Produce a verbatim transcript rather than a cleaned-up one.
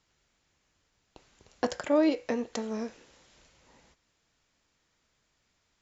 открой нтв